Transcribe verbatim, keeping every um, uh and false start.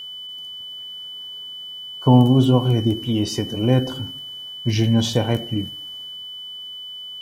Quand vous aurez déplié cette lettre, je ne serai plus.